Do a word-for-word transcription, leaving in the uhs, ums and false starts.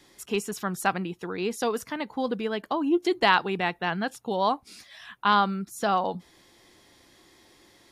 This case is from seventy-three. So it was kind of cool to be like, oh, you did that way back then. That's cool. Um, so